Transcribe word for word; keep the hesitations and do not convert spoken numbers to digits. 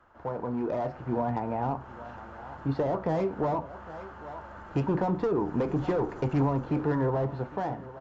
when, when you ask if you want to hang out, you say, okay, well, he can come too. Make a joke if you want to keep her in your life as a friend.